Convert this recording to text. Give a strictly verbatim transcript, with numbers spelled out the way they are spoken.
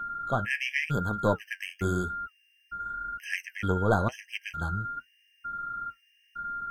ก่อนเห็นทำตัวดีรู้แหละว่านั้น